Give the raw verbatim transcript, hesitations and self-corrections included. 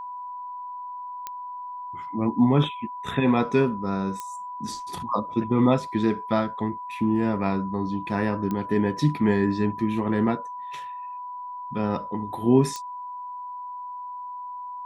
Moi, moi, je suis très matheux. Bah, c- je trouve un peu dommage que j'ai pas continué bah, dans une carrière de mathématiques, mais j'aime toujours les maths. Bah, en gros,